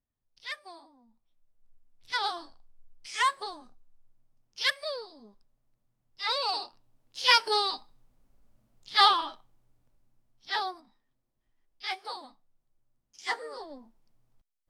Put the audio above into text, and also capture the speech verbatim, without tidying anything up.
Apple. Apple. Apple. Apple. Apple. Apple. Apple. Apple. Apple. Apple.